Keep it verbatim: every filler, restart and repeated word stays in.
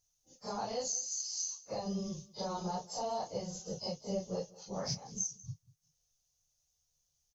goddess Gandamata is depicted with four hands.